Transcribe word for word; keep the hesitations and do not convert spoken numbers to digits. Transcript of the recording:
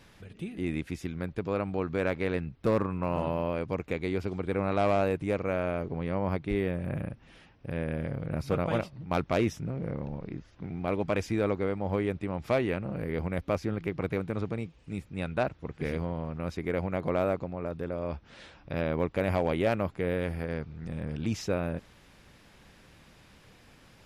y difícilmente podrán volver a aquel entorno, no. porque aquello se convertirá en una lava de tierra, como llamamos aquí, eh, eh, una zona, mal país, bueno, mal país, ¿no? Y algo parecido a lo que vemos hoy en Timanfaya, ¿no? Que es un espacio en el que prácticamente no se puede ni, ni, ni andar, porque sí. es un, no siquiera es una colada como las de los eh, volcanes hawaianos, que es eh, eh, lisa.